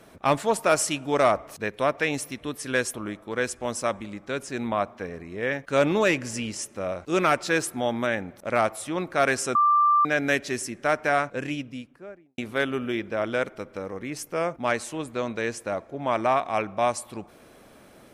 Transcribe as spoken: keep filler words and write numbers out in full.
Am fost asigurat de toate instituțiile statului cu responsabilități în materie că nu există în acest moment rațiuni care să necesitatea ridicării nivelului de alertă teroristă mai sus de unde este acum la albastru.